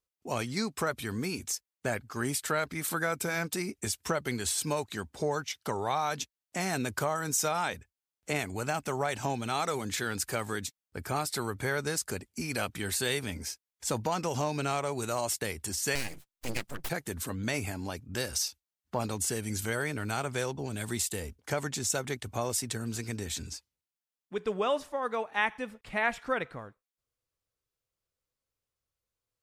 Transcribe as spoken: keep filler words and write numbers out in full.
While you prep your meats, that grease trap you forgot to empty is prepping to smoke your porch, garage, and the car inside. And without the right home and auto insurance coverage, the cost to repair this could eat up your savings. So bundle home and auto with Allstate to save and get protected from mayhem like this. Bundled savings vary and are not available in every state. Coverage is subject to policy terms and conditions. With the Wells Fargo Active Cash Credit Card,